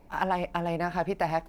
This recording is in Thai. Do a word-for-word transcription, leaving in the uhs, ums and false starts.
อะไรอะไรนะคะพี่แต๊ก